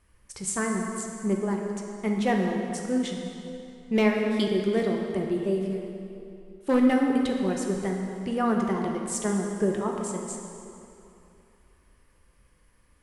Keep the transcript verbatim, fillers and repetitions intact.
to silence, neglect, and general exclusion. Mary heeded little their behavior, for no intercourse with them beyond that of external good offices